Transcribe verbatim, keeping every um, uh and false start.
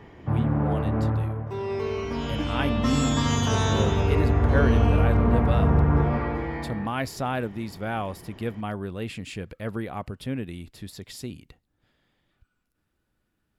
we wanted to do. And I need to live. It is imperative that I live up to my side of these vows to give my relationship every opportunity to succeed.